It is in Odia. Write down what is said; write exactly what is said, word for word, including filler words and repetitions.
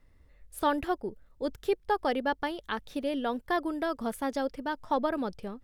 ଷଣ୍ଢକୁ ଉତ୍‌କ୍ଷିପ୍ତ କରିବା ପାଇଁ ଆଖିରେ ଲଙ୍କାଗୁଣ୍ଡ ଘଷାଯାଉଥିବା ଖବର ମଧ୍ୟ